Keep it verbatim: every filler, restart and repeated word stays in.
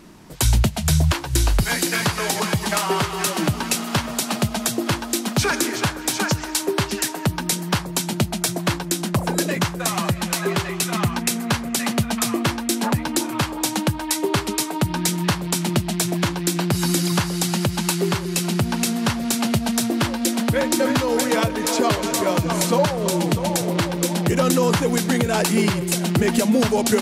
Make you move up your